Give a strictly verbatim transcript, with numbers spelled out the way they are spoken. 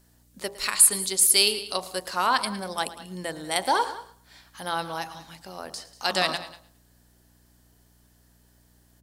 the passenger seat of the car in the like in the leather, and I'm like, oh my God, I don't know.